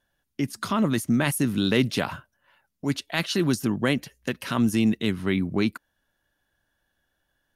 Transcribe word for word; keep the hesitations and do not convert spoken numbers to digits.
it's kind of this massive ledger, which actually was the rent that comes in every week.